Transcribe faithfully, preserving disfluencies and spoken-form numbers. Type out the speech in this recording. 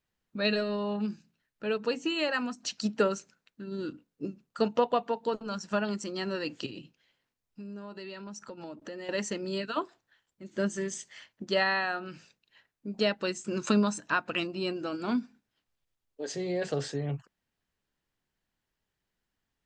Pero, pero pues sí, éramos chiquitos. L- Con poco a poco nos fueron enseñando de que no debíamos como tener ese miedo. Entonces ya, ya pues fuimos aprendiendo, ¿no? Pues sí, eso sí.